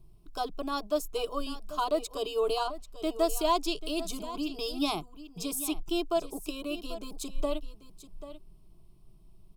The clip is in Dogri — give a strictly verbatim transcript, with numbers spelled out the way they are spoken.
कल्पना दसदे होई खारज करी ओड़ेआ ते दस्सेआ जे एह् जरूरी नेईं ऐ जे सिक्कें पर उकेरे गेदे चित्तर